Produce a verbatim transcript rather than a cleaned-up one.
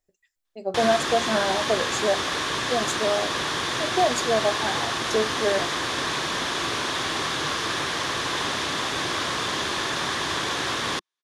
那个公交车上啊，或者是电车。那电车的话，就是